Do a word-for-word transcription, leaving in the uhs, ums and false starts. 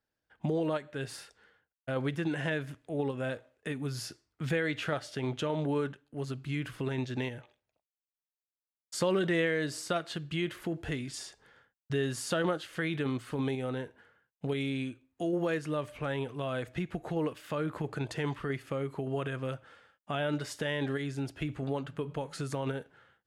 more like this. Uh, we didn't have all of that. It was very trusting. John Wood was a beautiful engineer. Solitaire is such a beautiful piece. There's so much freedom for me on it. We always love playing it live. People call it folk or contemporary folk or whatever. I understand reasons people want to put boxes on it.